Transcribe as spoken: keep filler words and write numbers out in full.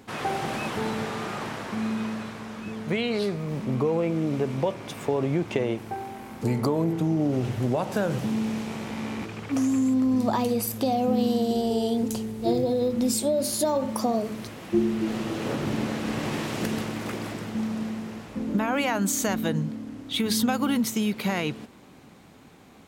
We going the boat for U K. We going to water. Ooh, are you scaring? Uh, this was so cold. Marianne's seven. She was smuggled into the U K